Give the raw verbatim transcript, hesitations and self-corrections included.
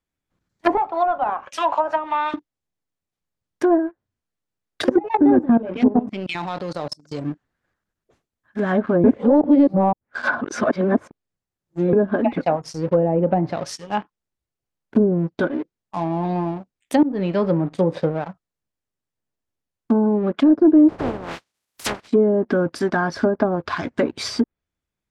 这太多了吧？这么夸张吗？对啊，就是那这样子每天通勤你要花多少时间？来回我估计说，首先那是很久，小时回来一个半小时啦。嗯，对。哦，这样子你都怎么坐车啊？嗯，我家这边有些的直达车到台北市。